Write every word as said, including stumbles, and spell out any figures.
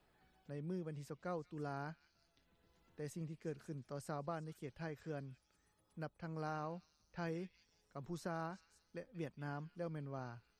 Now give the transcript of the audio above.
ในมื้อวันที่ยี่สิบเก้าตุลาแต่สิ่งที่เกิดขึ้นต่อชาวบ้านในเขตท้ายเขื่อนนับทั้งลาวไทยกัมพูชาและเวียดนามแล้วแม่นว่า